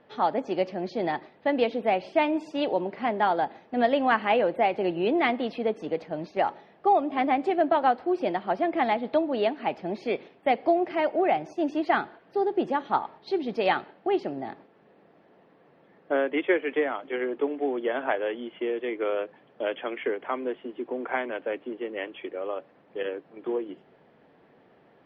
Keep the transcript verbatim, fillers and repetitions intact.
好的几个城市呢，分别是在山西，我们看到了，那么另外还有在这个云南地区的几个城市啊。跟我们谈谈这份报告凸显的，好像看来是东部沿海城市在公开污染信息上做得比较好，是不是这样？为什么呢？呃，的确是这样，就是东部沿海的一些这个呃城市，他们的信息公开呢，在近些年取得了呃更多一些。